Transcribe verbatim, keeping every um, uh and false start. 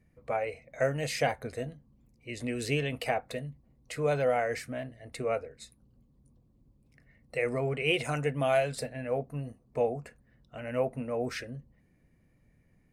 by Ernest Shackleton, his New Zealand captain, two other Irishmen and two others. They rowed eight hundred miles in an open boat on an open ocean